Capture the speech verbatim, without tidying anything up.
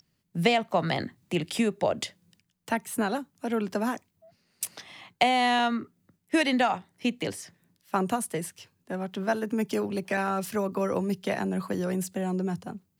Välkommen till Q-pod. Tack snälla, vad roligt att vara här. Um, hur är din dag hittills? Fantastisk. Det har varit väldigt mycket olika frågor och mycket energi och inspirerande möten.